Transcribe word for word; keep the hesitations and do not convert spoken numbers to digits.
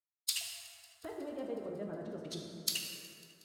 Time to make everybody for December na Jesus pikin.